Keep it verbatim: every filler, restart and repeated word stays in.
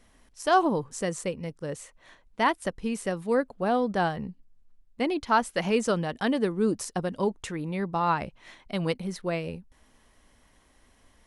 "So," says Saint Nicholas, "that's a piece of work well done." Then he tossed the hazelnut under the roots of an oak tree nearby and went his way.